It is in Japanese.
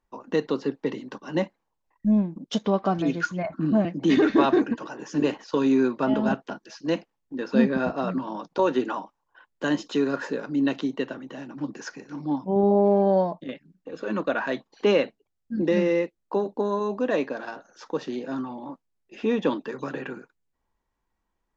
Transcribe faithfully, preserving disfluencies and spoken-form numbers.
レッド・ゼッペリンとかね、うん、ちょっとわかんないですね。ディープ、はい、ディープパープルとかですね、そういうバンドがあったんですね。で、それが、うん、あの当時の男子中学生はみんな聴いてたみたいなもんですけれども、おー、えそういうのから入って、で、うん、高校ぐらいから少しあのフュージョンと呼ばれる